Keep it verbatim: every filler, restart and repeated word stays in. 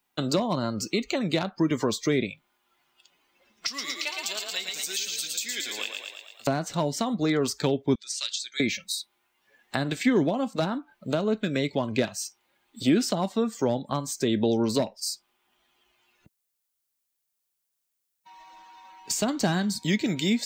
done, and it can get pretty frustrating. True, you can't just make decisions intuitively. That's how some players cope with such situations. And if you're one of them, then let me make one guess. You suffer from unstable results. Sometimes you can give